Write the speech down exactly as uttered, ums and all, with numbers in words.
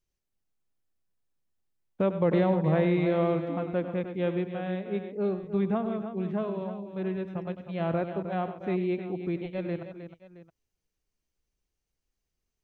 सब बढ़िया हूँ भाई। और जहाँ तक है कि अभी मैं एक अ, दुविधा में उलझा हुआ हूँ, मेरे जो समझ नहीं आ रहा है, तो मैं आपसे एक ओपिनियन लेना